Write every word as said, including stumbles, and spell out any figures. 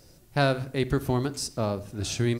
have a performance of the Shri